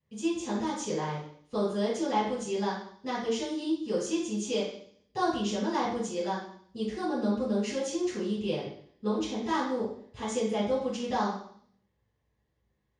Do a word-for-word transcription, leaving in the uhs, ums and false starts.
坚强大起来，否则就来不及了。那个声音有些急切，到底什么来不及了？你特么能不能说清楚一点？龙尘大怒，他现在都不知道